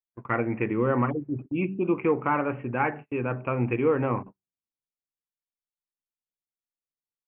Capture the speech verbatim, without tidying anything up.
O cara do interior é mais difícil do que o cara da cidade se adaptar no interior? Não.